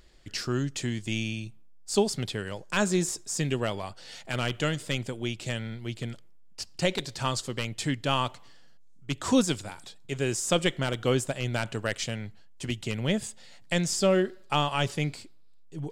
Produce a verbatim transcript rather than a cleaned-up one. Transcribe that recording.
true to the source material, as is Cinderella. And I don't think that we can we can t- take it to task for being too dark because of that. If the subject matter goes in that direction to begin with. And so uh, I think